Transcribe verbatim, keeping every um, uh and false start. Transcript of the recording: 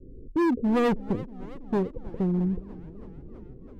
He's racist, he exclaimed.